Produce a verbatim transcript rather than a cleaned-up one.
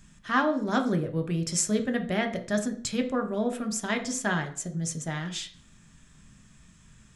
"How lovely it will be to sleep in a bed that doesn't tip or roll from side to side," said Missus Ash.